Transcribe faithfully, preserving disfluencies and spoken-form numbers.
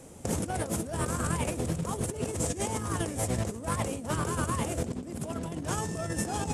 Butterfly, I'm taking chance, riding high before my numbers up.